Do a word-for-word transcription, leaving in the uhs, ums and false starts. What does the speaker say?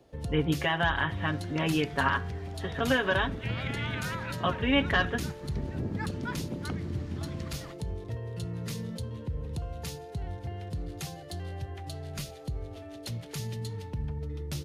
dedicada a Sant Gaietà, se celebra el primer cap de